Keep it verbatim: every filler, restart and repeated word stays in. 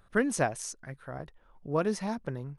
"Princess," I cried, "what is happening?"